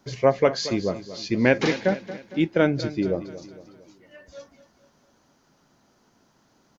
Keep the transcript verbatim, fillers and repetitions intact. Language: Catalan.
És reflexiva, simètrica i transitiva.